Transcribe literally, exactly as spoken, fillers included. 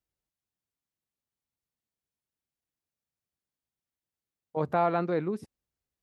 ¿O estaba hablando de Lucy?